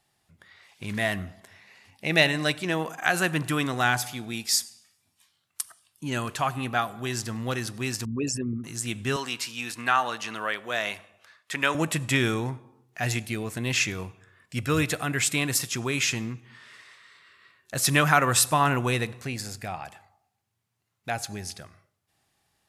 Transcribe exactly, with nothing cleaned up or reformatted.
Amen. Amen. And like, you know, as I've been doing the last few weeks, you know, talking about wisdom, what is wisdom? Wisdom is the ability to use knowledge in the right way, to know what to do as you deal with an issue, the ability to understand a situation as to know how to respond in a way that pleases God. That's wisdom.